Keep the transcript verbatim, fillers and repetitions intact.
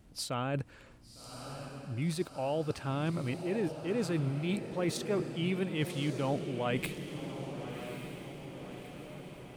side. Music all the time. I mean, it is it is a neat place to go, even if you don't like